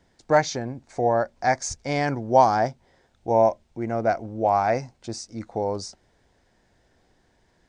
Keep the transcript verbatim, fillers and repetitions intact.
expression for x and y, well, we know that y just equals